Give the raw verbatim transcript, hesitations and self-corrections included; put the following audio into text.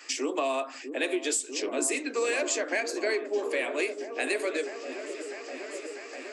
Truma, and if you just Truma, perhaps it's a very poor family, and therefore the